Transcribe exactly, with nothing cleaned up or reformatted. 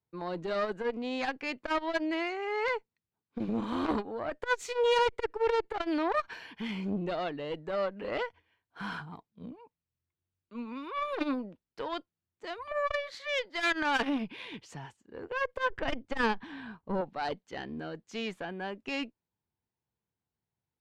もう上手に焼けたわね。まあ、私に焼いてくれたの？どれどれ。うん、とってもおいしいじゃない。さすがタカちゃん。おばあちゃんの小さなケーキ